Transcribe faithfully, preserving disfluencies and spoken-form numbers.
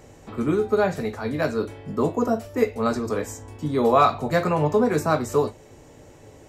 グループ会社に限らず、どこだって同じことです。企業は顧客の求めるサービスを